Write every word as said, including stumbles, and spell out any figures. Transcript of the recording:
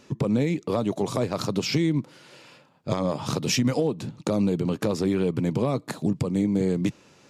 פני רדיו קול חי החדשים, החדשים מאוד, כאן במרכז העיר בני ברק, אולפנים